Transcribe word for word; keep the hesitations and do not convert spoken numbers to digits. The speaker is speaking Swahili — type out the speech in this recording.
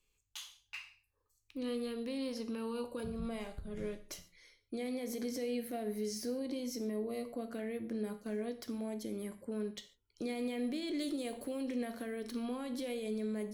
Nyanya mbili zimewekwa nyuma ya karoti. Nyanya zilizoiva vizuri zimewekwa karibu na karoti moja nyekundu. Nyanya mbili nyekundu na karoti moja yenye majani